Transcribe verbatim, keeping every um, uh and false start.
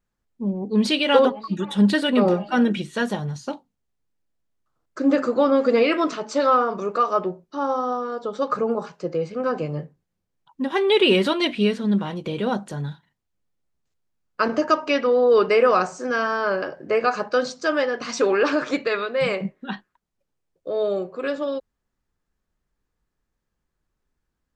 어, 음식이라던가 너, 뭐 전체적인 어. 물가는 비싸지 않았어? 근데 그거는 그냥 일본 자체가 물가가 높아져서 그런 것 같아, 내 생각에는. 근데 환율이 예전에 비해서는 많이 내려왔잖아. 안타깝게도 내려왔으나 내가 갔던 시점에는 다시 올라갔기 때문에, 어, 그래서